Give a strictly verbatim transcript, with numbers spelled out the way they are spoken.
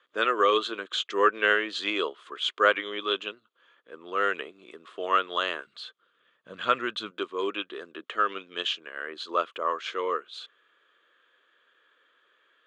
Then arose an extraordinary zeal for spreading religion and learning in foreign lands, and hundreds of devoted and determined missionaries left our shores.